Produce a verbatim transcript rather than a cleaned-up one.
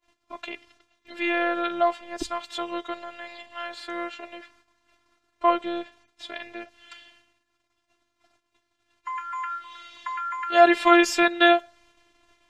Okay, wir laufen jetzt noch zurück und dann denke ich mal, ist sogar schon die Folge zu Ende. Ja, die Folge ist zu Ende.